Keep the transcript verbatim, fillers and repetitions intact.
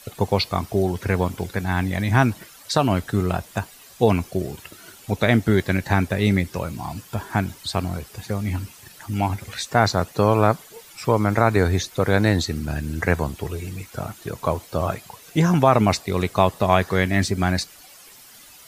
jotka koskaan kuullut revontulten ääniä, niin hän sanoi kyllä, että on kuultu. Mutta en pyytänyt häntä imitoimaan, mutta hän sanoi, että se on ihan, ihan mahdollista. Tämä saattoi olla Suomen radiohistorian ensimmäinen revontuli-imitaatio kautta aikojen. Ihan varmasti oli kautta aikojen ensimmäinen